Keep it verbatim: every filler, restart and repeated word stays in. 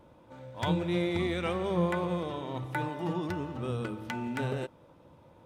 عمري راح في الغربة